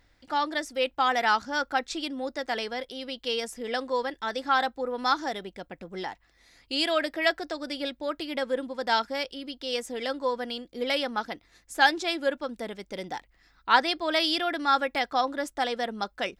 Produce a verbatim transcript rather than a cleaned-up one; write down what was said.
காங்கிரஸ் வேட்பாளராக அக்கட்சியின் மூத்த தலைவர் E V K S Elangovan அதிகாரப்பூர்வமாக அறிவிக்கப்பட்டுள்ளார். ஈரோடு கிழக்கு தொகுதியில் போட்டியிட விரும்புவதாக இ வி கே எஸ் இளங்கோவனின் இளைய மகன் சஞ்சய் விருப்பம் தெரிவித்திருந்தார். அதேபோல ஈரோடு மாவட்ட காங்கிரஸ் தலைவர் மக்கள்